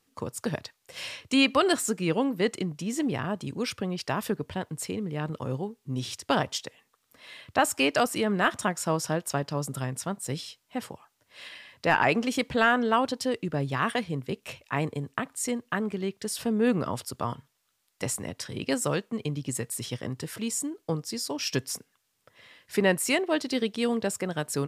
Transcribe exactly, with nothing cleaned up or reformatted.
Kurz gehört. Die Bundesregierung wird in diesem Jahr die ursprünglich dafür geplanten zehn Milliarden Euro nicht bereitstellen. Das geht aus ihrem Nachtragshaushalt zweitausenddreiundzwanzig hervor. Der eigentliche Plan lautete, über Jahre hinweg ein in Aktien angelegtes Vermögen aufzubauen. Dessen Erträge sollten in die gesetzliche Rente fließen und sie so stützen. Finanzieren wollte die Regierung das Generation